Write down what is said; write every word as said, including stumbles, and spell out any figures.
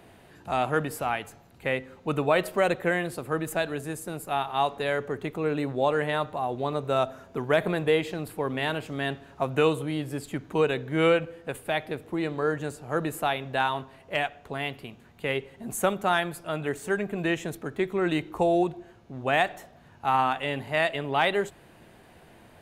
uh, herbicides. Okay, with the widespread occurrence of herbicide resistance uh, out there, particularly water hemp, uh, one of the, the recommendations for management of those weeds is to put a good, effective pre-emergence herbicide down at planting. Okay, and sometimes under certain conditions, particularly cold, wet, uh, and, and lighter